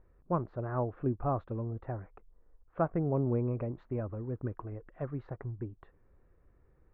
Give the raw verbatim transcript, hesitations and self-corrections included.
Once an owl flew past along the terrace, flapping one wing against the other rhythmically at every second beat.